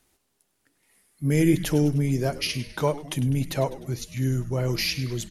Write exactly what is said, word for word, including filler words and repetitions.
Mary told me that she got to meet up with you while she was